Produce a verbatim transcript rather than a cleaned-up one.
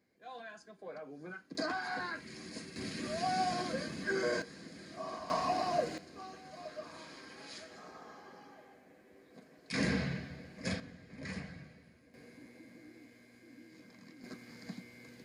Ja, jeg skal få deg bomben, jeg.